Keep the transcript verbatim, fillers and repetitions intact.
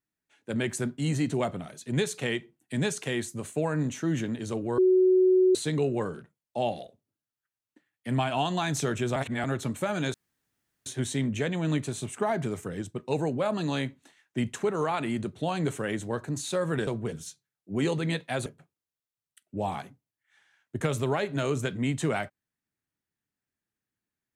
that makes them easy to weaponize. In this case, in this case, the foreign intrusion is a word, a single word, all. In my online searches, I encountered some feminists who seemed genuinely to subscribe to the phrase, but overwhelmingly, the Twitterati deploying the phrase were conservative, wielding it as a... Why? Because the right knows that Me Too